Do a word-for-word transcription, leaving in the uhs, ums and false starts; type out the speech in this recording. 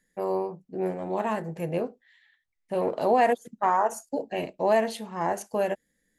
do, do meu namorado, entendeu? Então, ou era churrasco, é, ou era churrasco, ou era